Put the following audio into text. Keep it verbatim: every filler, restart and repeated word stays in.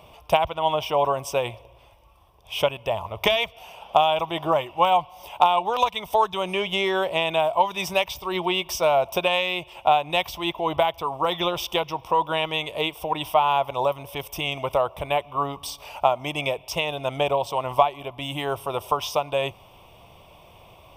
tapping them on the shoulder and say, shut it down, okay? Uh, it'll be great. Well, uh, we're looking forward to a new year, and uh, over these next three weeks, uh, today, uh, next week, we'll be back to regular scheduled programming, eight forty-five and eleven fifteen with our Connect groups, uh, meeting at ten in the middle, so I want to invite you to be here for the first Sunday.